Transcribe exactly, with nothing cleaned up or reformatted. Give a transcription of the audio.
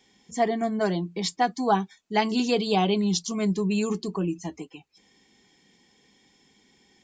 Eraikuntzaren ondoren, estatua langileriaren instrumentu bihurtuko litzateke.